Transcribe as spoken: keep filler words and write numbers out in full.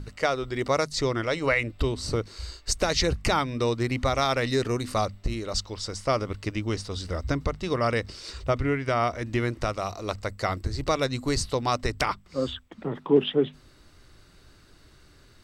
mercato di riparazione la Juventus sta cercando di riparare gli errori fatti la scorsa estate, perché di questo si tratta. In particolare la priorità è diventata l'attaccante. Si parla di questo Mateta. La, la scorsa estate